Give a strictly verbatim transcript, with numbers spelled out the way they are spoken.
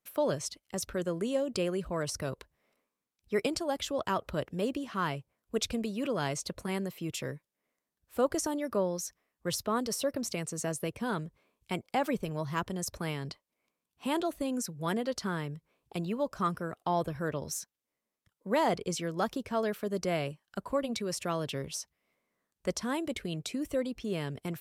fullest as per the Leo Daily Horoscope. Your intellectual output may be high, which can be utilized to plan the future. Focus on your goals, respond to circumstances as they come, and everything will happen as planned. Handle things one at a time, and you will conquer all the hurdles. Red is your lucky color for the day, according to astrologers. The time between two thirty p m and